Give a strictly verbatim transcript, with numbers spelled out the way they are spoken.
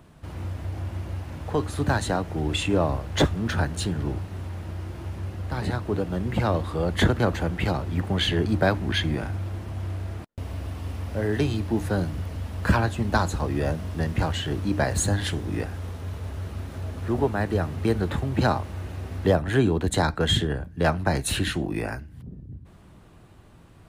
霍克苏大峡谷需要乘船进入。大峡谷的门票和车票船票一共是一百五十元，而另一部分喀拉峻大草原门票是一百三十五元。如果买两边的通票，两日游的价格是两百七十五元。